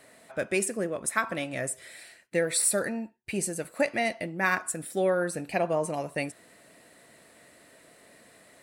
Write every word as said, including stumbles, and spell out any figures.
But basically what was happening is there are certain pieces of equipment and mats and floors and kettlebells and all the things